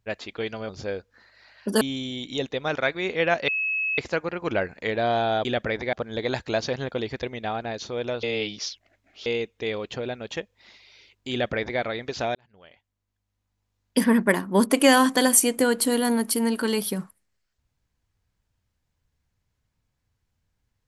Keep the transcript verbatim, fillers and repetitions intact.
era chico y no me entonces. Y, y el tema del rugby era e- extracurricular, era y la práctica, ponerle que las clases en el colegio terminaban a eso de las seis, siete, ocho de la noche y la práctica de rugby empezaba a las nueve. Espera, espera, vos te quedabas hasta las siete ocho de la noche en el colegio.